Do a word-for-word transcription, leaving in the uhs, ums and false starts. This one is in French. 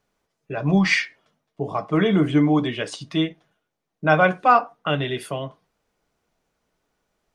La mouche, pour rappeler le vieux mot déjà cité, n'avale pas un éléphant.